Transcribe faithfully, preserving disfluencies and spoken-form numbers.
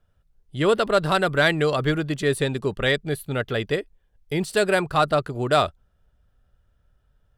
యువత ప్రధాన బ్రాండ్ను అభివృద్ధి చేసేందుకు ప్రయత్నిస్తున్నట్లయితే ఇన్స్టాగ్రామ్ ఖాతాకు కూడా